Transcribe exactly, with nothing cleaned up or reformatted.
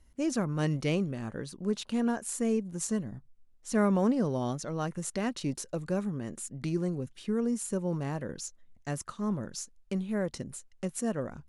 These are mundane matters which cannot save the sinner. Ceremonial laws are like the statutes of governments dealing with purely civil matters, as commerce, inheritance, et cetera.